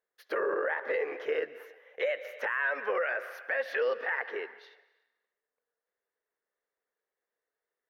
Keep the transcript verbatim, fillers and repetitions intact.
Strap in, kids. It's time for a special package.